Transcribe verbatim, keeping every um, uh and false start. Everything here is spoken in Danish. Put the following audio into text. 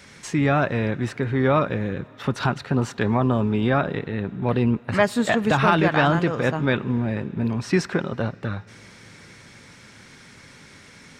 siger, at øh, vi skal høre øh, på transkønnede stemmer noget mere, øh, hvor det er en, altså, hvad synes du, vi der har lidt været en debat mellem øh, med nogle cis-kønnede, der, der